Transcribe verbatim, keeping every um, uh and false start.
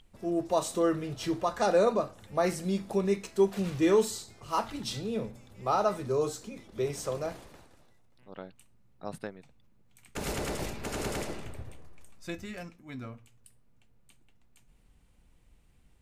O pastor mentiu pra caramba, mas me conectou com Deus rapidinho. Maravilhoso, que bênção, né? Alright, I'll stay mid. City and window.